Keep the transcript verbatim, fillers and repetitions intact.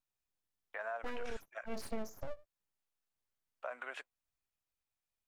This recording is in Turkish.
Genel müdür. Yani ben grafik